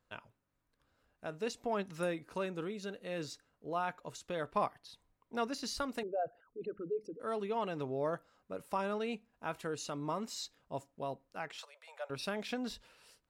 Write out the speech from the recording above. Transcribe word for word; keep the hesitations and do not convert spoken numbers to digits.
now. At this point, they claim the reason is lack of spare parts. Now, this is something that we had predicted early on in the war, but finally, after some months of, well, actually being under sanctions,